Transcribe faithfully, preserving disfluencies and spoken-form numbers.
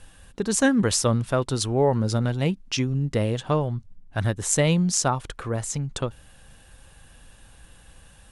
The December sun felt as warm as on a late June day at home, and had the same soft, caressing touch.